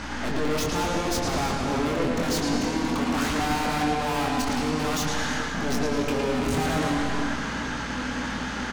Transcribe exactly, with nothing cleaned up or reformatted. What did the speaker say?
entre los padres para poder transmitir y contagiar ánimo a los pequeños desde que empezaran